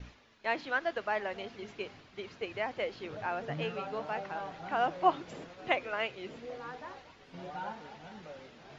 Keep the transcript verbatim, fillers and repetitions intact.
Yeah, she wanted to buy Laneige lipstick, lipstick. Then after that, she, I was like, hey, we go buy Color, Colourpop's tagline is